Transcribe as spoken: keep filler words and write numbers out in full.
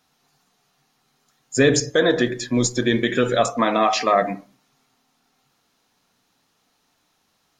Selbst Benedikt musste den Begriff erst mal nachschlagen.